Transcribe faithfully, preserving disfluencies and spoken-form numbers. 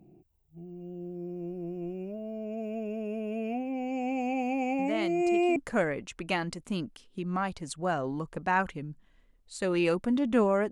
Then, taking courage, began to think he might as well look about him. So he opened a door at